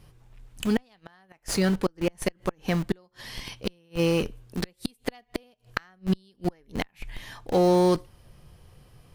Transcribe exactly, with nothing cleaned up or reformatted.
Una llamada de acción podría ser, por ejemplo, eh, regístrate a mi webinar o